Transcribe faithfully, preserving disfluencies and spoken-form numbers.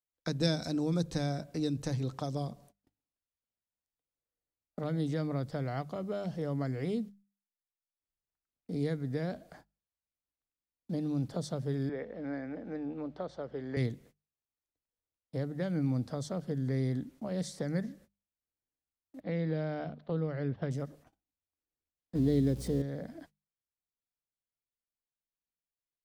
أداء ومتى ينتهي القضاء؟ رمي جمرة العقبة يوم العيد يبدأ من منتصف من منتصف الليل يبدأ من منتصف الليل ويستمر إلى طلوع الفجر ليلة